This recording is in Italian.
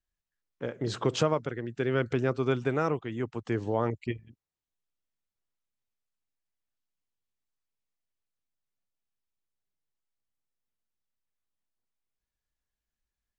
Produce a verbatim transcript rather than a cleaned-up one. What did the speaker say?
Eh, mi scocciava perché mi teneva impegnato del denaro che io potevo anche...